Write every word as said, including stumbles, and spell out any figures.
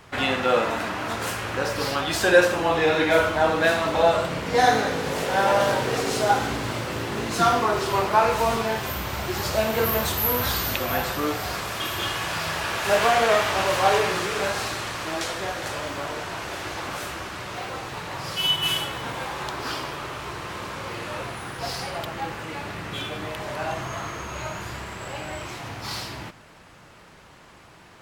And uh, that's the one. You said that's the one the other guy from Alabama bought? Yeah. Uh, this is uh, Samba is from California. This is Engelmann spruce. Engelmann spruce. My brother, I'm a buyer in the U S.